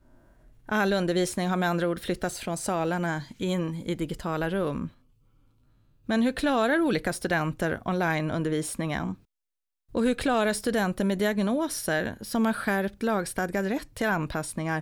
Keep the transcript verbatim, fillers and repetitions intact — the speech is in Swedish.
All undervisning har med andra ord flyttats från salarna in i digitala rum. Men hur klarar olika studenter onlineundervisningen? Och hur klarar studenter med diagnoser som har skärpt lagstadgad rätt till anpassningar